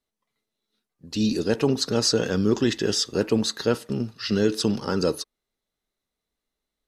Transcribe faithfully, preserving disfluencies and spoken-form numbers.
Die Rettungsgasse ermöglicht es Rettungskräften, schnell zum Einsatz